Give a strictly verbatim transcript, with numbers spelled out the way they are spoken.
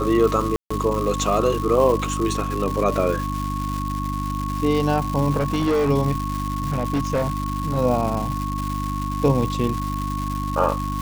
Tío, también con los chavales, bro, ¿qué estuviste haciendo por la tarde? Sí, nada, fue un ratillo, luego me hice una pizza, nada, todo muy chill. Ah.